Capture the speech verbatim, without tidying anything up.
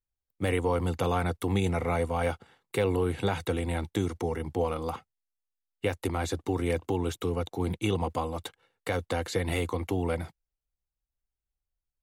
Merivoimilta lainattu miinanraivaaja kellui lähtölinjan Tyrpuurin puolella. Jättimäiset purjeet pullistuivat kuin ilmapallot käyttääkseen heikon tuulen